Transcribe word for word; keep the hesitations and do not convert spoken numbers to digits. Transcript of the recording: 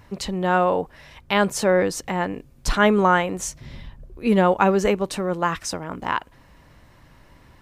to know answers and timelines, you know, I was able to relax around that.